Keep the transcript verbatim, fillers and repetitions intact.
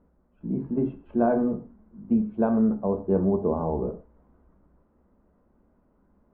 Schließlich schlagen die Flammen aus der Motorhaube.